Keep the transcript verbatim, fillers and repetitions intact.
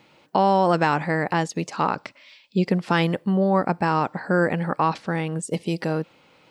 all about her as we talk. You can find more about her and her offerings if you go